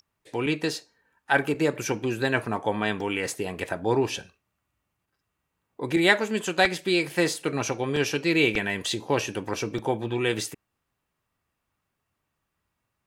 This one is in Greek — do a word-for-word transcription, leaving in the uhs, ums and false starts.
πολίτες, αρκετοί από τους οποίους δεν έχουν ακόμα εμβολιαστεί, αν και θα μπορούσαν. Ο Κυριάκος Μητσοτάκης πήγε χθες στο νοσοκομείο Σωτηρία για να εμψυχώσει το προσωπικό που δουλεύει στη